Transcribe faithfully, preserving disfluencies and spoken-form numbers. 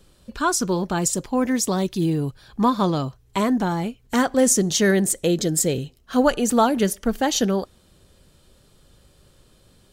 Possible by supporters like you. Mahalo. And by Atlas Insurance Agency, Hawaii's largest professional